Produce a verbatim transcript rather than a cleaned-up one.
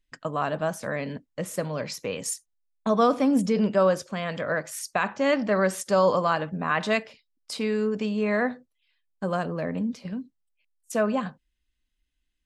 a lot of us are in a similar space. Although things didn't go as planned or expected, there was still a lot of magic to the year, a lot of learning too. So yeah.